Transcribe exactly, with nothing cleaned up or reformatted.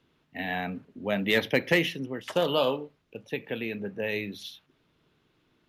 And when the expectations were so low, particularly in the days